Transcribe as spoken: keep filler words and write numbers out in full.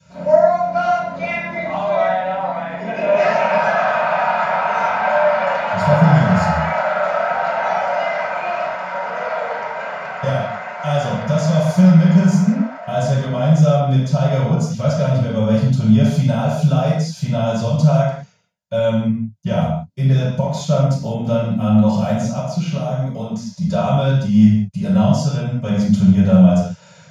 World Cup championship. All right, all right. Ja, also, das war Phil Mickelson, als er gemeinsam mit Tiger Woods, ich weiß gar nicht mehr bei welchem Turnier, Finalflight, Finalsonntag, ähm, ja, in der Box stand, um dann an Loch eins abzuschlagen. Und die Dame, die, die Announcerin bei diesem Turnier damals,